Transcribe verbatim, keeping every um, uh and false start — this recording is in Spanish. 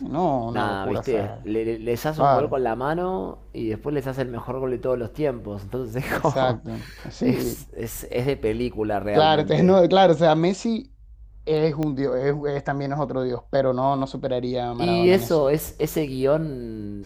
No, no. Nada, viste, le, les hace claro. un gol con la mano y después les hace el mejor gol de todos los tiempos. Entonces es como, Exacto. Sí. Es, es, es de película realmente. Claro, es, no, claro, o sea, Messi es un dios, es, es, también es otro dios, pero no, no superaría a Maradona. Y eso, es ese guión